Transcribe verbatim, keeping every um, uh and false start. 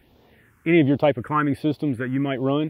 any of your type of climbing systems that you might run.